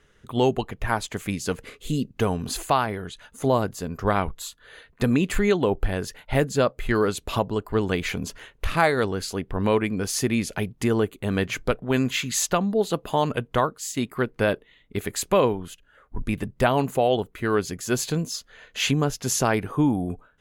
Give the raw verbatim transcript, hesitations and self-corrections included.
global catastrophes of heat domes, fires, floods, and droughts. Demetria Lopez heads up Pura's public relations, tirelessly promoting the city's idyllic image, but when she stumbles upon a dark secret that, if exposed, would be the downfall of Pura's existence, she must decide who,